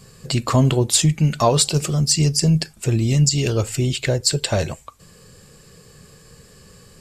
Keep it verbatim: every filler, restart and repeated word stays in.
Die Chondrozyten ausdifferenziert sind, verlieren sie ihre Fähigkeit zur Teilung.